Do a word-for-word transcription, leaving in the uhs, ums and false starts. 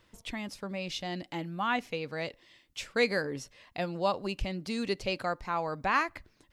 transformation, and my favorite, triggers, and what we can do to take our power back